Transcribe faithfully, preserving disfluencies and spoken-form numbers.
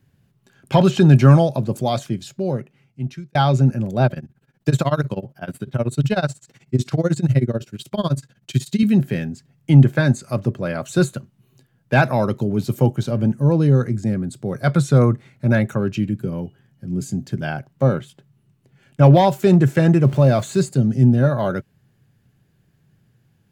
Published in the Journal of the Philosophy of Sport in two thousand eleven, this article, as the title suggests, is Torres and Hagar's response to Stephen Finn's In Defense of the Playoff System. That article was the focus of an earlier Examine Sport episode, and I encourage you to go and listen to that first. Now, while Finn defended a playoff system in their article,